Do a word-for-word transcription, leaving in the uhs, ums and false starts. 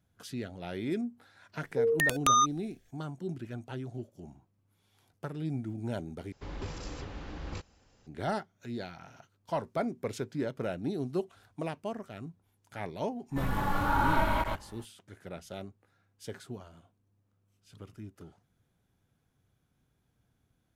aksi yang lain agar undang-undang ini mampu memberikan payung hukum, perlindungan bagi enggak ya korban bersedia berani untuk melaporkan kalau mengalami kasus kekerasan seksual seperti itu.